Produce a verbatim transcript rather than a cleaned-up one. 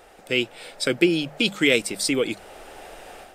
P. So be be creative. See what you